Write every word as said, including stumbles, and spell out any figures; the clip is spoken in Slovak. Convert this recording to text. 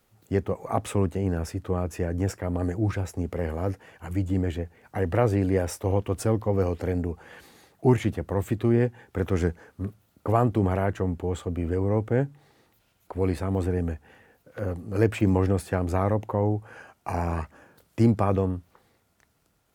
Je to absolútne iná situácia. Dneska máme úžasný prehľad a vidíme, že aj Brazília z tohoto celkového trendu určite profituje, pretože kvantum hráčom pôsobí v Európe kvôli samozrejme lepším možnostiam zárobkov a tým pádom